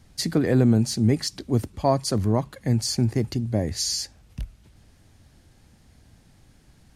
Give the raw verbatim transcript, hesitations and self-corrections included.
musical elements mixed with parts of rock and synthetic bass.